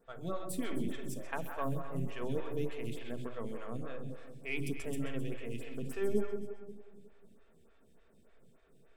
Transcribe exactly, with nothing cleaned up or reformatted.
Well, two, we should say, have fun, enjoy the vacation that we're going on, the eight to ten minute vacation. But two,